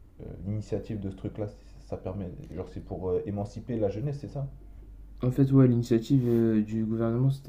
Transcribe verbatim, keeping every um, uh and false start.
euh, l'initiative de ce truc-là, ça permet, genre c'est pour euh, émanciper la jeunesse, c'est ça? En fait, ouais, l'initiative euh, du gouvernement, c'était